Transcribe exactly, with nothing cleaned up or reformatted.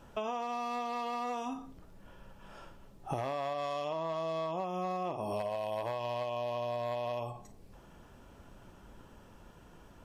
Ah, ah, ah.